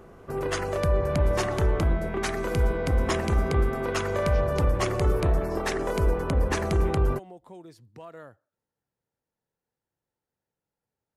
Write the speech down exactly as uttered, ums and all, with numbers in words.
Promo code is butter.